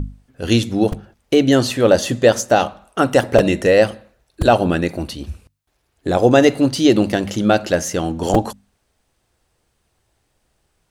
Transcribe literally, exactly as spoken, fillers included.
Richebourg et bien sûr la superstar interplanétaire, la Romanée-Conti. La Romanée-Conti est donc un climat classé en grand cru.